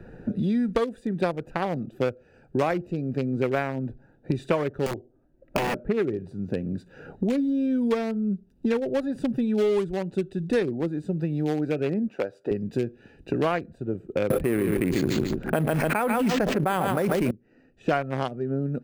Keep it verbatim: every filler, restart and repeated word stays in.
You both seem to have a talent for writing things around historical uh, periods and things. Were you, um, you know, was it something you always wanted to do? Was it something you always had an interest in to, to write sort of uh, period pieces? And, and, and how did you set about making Shine on the Heart of the Moon